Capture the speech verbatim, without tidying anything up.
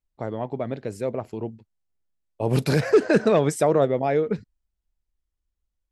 هيبقى معاه كوبا امريكا ازاي وبيلعب في اوروبا؟ هو برتغال. هو ميسي عمره هيبقى معاه يورو.